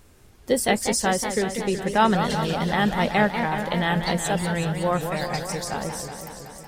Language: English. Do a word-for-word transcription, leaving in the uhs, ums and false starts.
This exercise proved to be predominantly an anti-aircraft and anti-submarine warfare exercise.